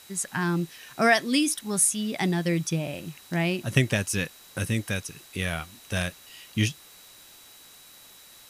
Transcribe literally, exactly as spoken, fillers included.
um, or at least we'll see another day, right? I think that's it. I think that's it. Yeah, that you